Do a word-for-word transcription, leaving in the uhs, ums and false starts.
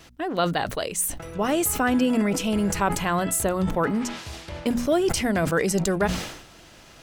I love that place. Why is finding and retaining top talent so important? Employee turnover is a direct